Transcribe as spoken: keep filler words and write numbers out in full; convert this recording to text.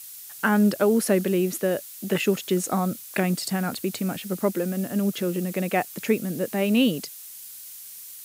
and also believes that the shortages aren't going to turn out to be too much of a problem, and, and all children are going to get the treatment that they need.